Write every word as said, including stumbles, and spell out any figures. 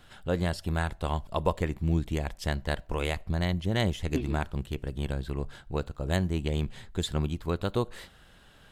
Ladnyánszky Márta, a Bakelit Multi-Art Center projektmenedzsere, és Hegedű Márton képregényrajzoló voltak a vendégeim. Köszönöm, hogy itt voltatok.